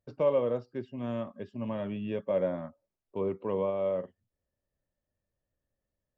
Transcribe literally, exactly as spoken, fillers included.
Esto la verdad es que es una, es una maravilla para poder probar